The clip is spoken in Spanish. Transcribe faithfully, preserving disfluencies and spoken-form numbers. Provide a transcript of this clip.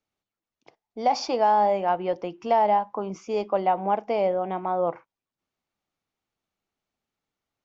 La llegada de Gaviota y Clara coincide con la muerte de Don Amador.